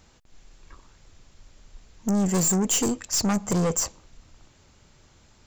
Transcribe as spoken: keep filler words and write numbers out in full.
невезучий смотреть